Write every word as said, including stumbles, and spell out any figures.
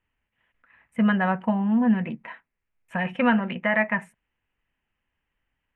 Se mandaba con Manuelita. ¿Sabes que Manuelita era cas-